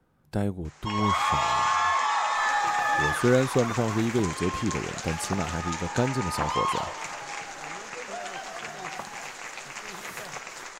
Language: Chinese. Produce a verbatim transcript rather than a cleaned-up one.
待过多少。我虽然算不上是一个有洁癖的人，但起码还是一个干净的小伙子啊。